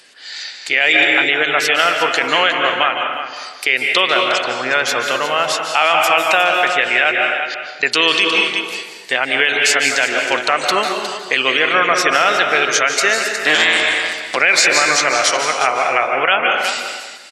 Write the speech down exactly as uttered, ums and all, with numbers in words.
que hay a nivel nacional, porque no es normal que en todas las comunidades autónomas hagan falta especialidades de todo tipo de, a nivel sanitario. Por tanto, el Gobierno nacional de Pedro Sánchez debe ponerse manos a, las obra, a la obra